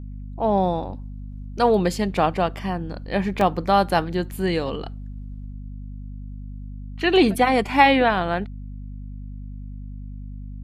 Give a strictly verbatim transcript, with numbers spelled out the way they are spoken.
哦，那我们先找找看呢，要是找不到，咱们就自由了。这离家也太远了。